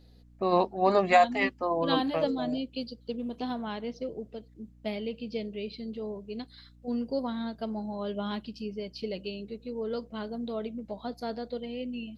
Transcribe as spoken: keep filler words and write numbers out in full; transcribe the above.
तो वो लोग जाते पुराने हैं तो वो लोग पुराने थोड़ा सा। जमाने के जितने भी मतलब हमारे से ऊपर पहले की जनरेशन जो होगी ना, उनको वहाँ का माहौल वहाँ की चीजें अच्छी लगेंगी, क्योंकि वो लोग भागम दौड़ी में बहुत ज्यादा तो रहे नहीं है।